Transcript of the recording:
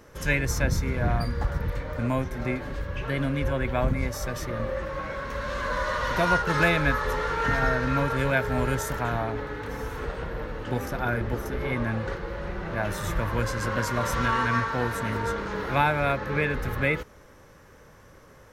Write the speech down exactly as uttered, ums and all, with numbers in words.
Tweede sessie, uh, de motor die deed nog niet wat ik wou in de eerste sessie. Ik had wat problemen met uh, de motor heel erg gewoon rustig aan. Bochten uit, bochten in. En, ja, dus je kan voorstellen is het best lastig met, met mijn pols nu. Dus waar we proberen te verbeteren.